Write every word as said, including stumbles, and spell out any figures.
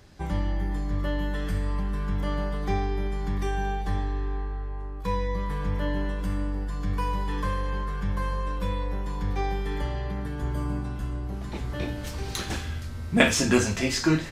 Medicine doesn't taste good?